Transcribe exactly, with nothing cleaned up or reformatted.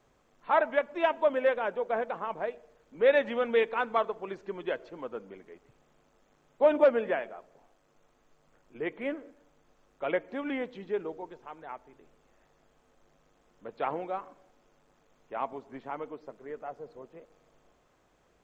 हर व्यक्ति आपको मिलेगा जो कहेगा हाँ भाई मेरे जीवन में एकांत बार तो पुलिस की मुझे अच्छी मदद मिल गई थी। कोई न कोई मिल जाएगा आपको, लेकिन कलेक्टिवली ये चीजें लोगों के सामने आती नहीं है। मैं चाहूंगा कि आप उस दिशा में कुछ सक्रियता से सोचें।